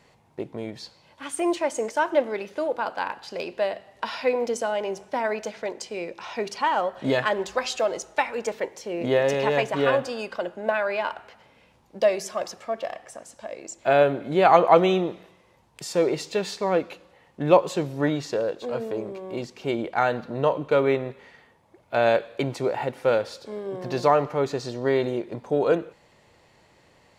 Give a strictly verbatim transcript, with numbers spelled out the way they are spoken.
big moves. That's interesting, because I've never really thought about that actually, but a home design is very different to a hotel, yeah. and restaurant is very different to, yeah, to yeah, cafes. Yeah, so yeah. how do you kind of marry up those types of projects, I suppose? Um, yeah, I, I mean, so it's just like lots of research, mm. I think, is key, and not going uh, into it head first. Mm. The design process is really important.